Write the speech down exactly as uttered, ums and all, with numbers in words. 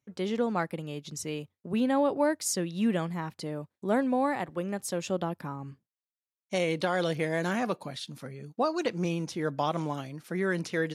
digital marketing agency. We know what works so you don't have to. Learn more at wingnut social dot com. Hey, Darla here, and I have a question for you. What would it mean to your bottom line for your interior